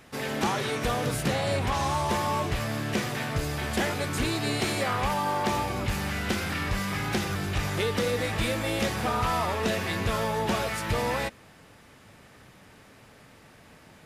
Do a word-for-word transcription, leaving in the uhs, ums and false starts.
Are you gonna stay home? Turn the T V on. Hey baby, give me a call, let me know what's going on.